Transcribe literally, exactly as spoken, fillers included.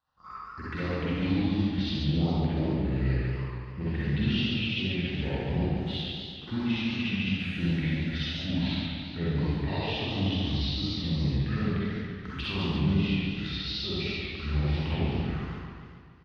The captain is more important than ever. When conditions change for our moments, good strategic thinking is crucial, and with obstacles to the system of imperative, determination is essential to overcome them.